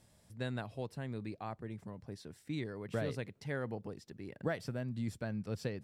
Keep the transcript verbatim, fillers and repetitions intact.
Then that whole time you'll be operating from a place of fear, which right. feels like a terrible place to be in. Right. So then do you spend, let's say